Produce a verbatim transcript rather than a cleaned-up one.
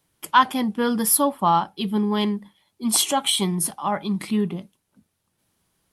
I can build the sofa even when instructions are included.